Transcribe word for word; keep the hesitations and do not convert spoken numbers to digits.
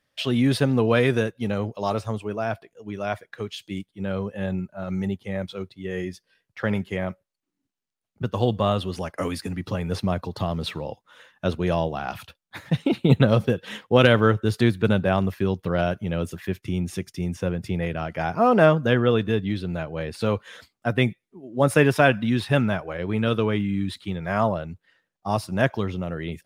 actually use him the way that, you know, a lot of times we laugh at, we laugh at coach speak, you know, in um, mini camps, O T As, training camp. But the whole buzz was like, oh, he's going to be playing this Michael Thomas role, as we all laughed, you know, that whatever, this dude's been a down the field threat, you know, it's a fifteen, sixteen, seventeen, A DOT guy. Oh no, they really did use him that way. So I think once they decided to use him that way, we know the way you use Keenan Allen, Austin Eckler's an underneath